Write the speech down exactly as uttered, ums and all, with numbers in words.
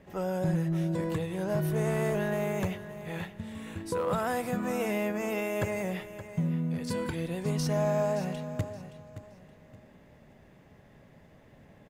But you give you that feeling, yeah, so I can be me. It's okay to be sad.